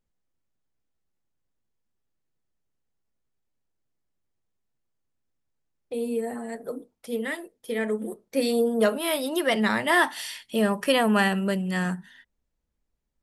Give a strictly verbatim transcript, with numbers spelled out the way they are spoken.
Thì à, đúng thì nó thì là đúng, thì giống như những như bạn nói đó, thì khi nào mà mình à,